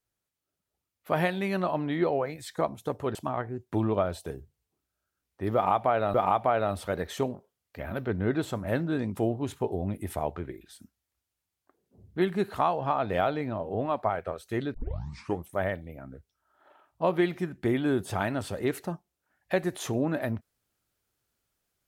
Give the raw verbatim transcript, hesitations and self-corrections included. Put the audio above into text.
Forhandlingerne om nye overenskomster på arbejdsmarkedet buldrer afsted. Det vil arbejderen, vil arbejderens redaktion gerne benytte som anledning fokus på unge i fagbevægelsen. Hvilke krav har lærlinge og ungarbejdere stillet til forhandlingerne? Og hvilket billede tegner sig efter, at det toneangivende